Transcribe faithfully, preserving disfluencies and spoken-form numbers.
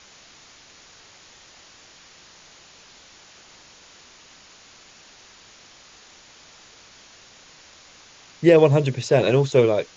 Yeah, one hundred percent. And also like